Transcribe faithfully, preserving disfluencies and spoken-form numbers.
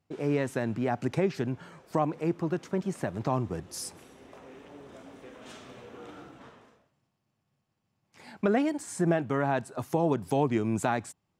the A S N B application from April the twenty-seventh onwards. Malayan Cement Berhad's forward volumes are